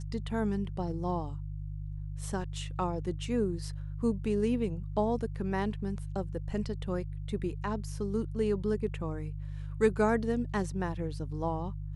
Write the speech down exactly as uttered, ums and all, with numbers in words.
determined by law. Such are the Jews who, believing all the commandments of the Pentateuch to be absolutely obligatory, regard them as matters of law,